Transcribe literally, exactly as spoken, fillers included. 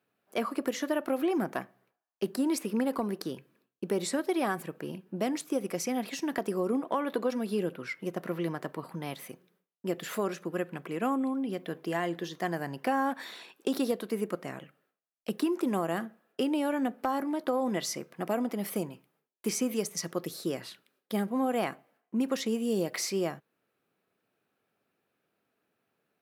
έχω και περισσότερα προβλήματα. Εκείνη η στιγμή είναι κομβική. Οι περισσότεροι άνθρωποι μπαίνουν στη διαδικασία να αρχίσουν να κατηγορούν όλο τον κόσμο γύρω τους για τα προβλήματα που έχουν έρθει. Για τους φόρους που πρέπει να πληρώνουν, για το ότι άλλοι τους ζητάνε δανεικά ή και για το οτιδήποτε άλλο. Εκείνη την ώρα είναι η ώρα να πάρουμε το ownership, να πάρουμε την ευθύνη της ίδιας της αποτυχίας και να πούμε: ωραία, μήπως η ίδια η αξία